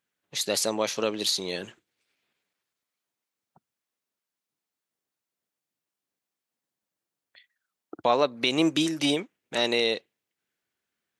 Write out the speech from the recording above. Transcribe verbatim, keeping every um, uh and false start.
İstersen başvurabilirsin yani. Valla benim bildiğim yani